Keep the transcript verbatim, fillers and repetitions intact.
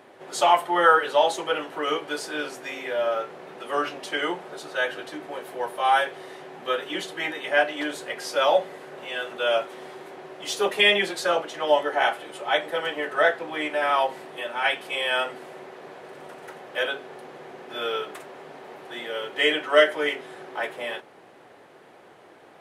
The software has also been improved. This is the, uh, the version two. This is actually two point four five, but it used to be that you had to use Excel, and uh, you still can use Excel, but you no longer have to. So I can come in here directly now, and I can edit the, the uh, data directly. I can